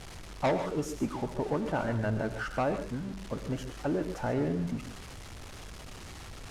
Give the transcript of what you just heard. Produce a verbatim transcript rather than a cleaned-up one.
Auch ist die Gruppe untereinander gespalten und nicht alle teilen die